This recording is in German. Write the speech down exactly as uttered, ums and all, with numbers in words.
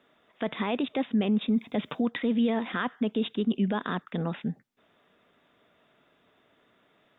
verteidigt das Männchen das Brutrevier hartnäckig gegenüber Artgenossen.